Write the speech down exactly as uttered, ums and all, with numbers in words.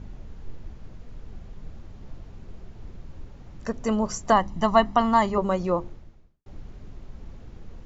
как ты мог встать давай пана ё-моё